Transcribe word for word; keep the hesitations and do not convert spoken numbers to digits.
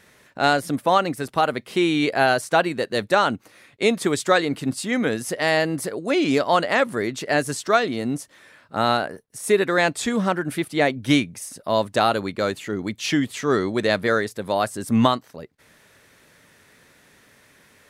uh, some findings as part of a key uh, study that they've done into Australian consumers. And we, on average, as Australians, Uh, sit at around two hundred fifty-eight gigs of data we go through, we chew through with our various devices monthly.